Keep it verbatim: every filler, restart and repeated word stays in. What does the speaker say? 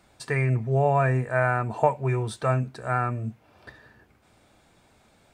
understand why um, Hot Wheels don't um,